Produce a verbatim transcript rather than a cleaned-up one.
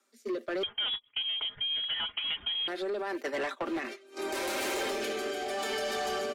si le parece más relevante de la jornada.